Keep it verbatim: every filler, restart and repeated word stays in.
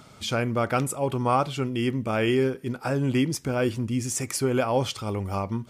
scheinbar ganz automatisch und nebenbei in allen Lebensbereichen diese sexuelle Ausstrahlung haben.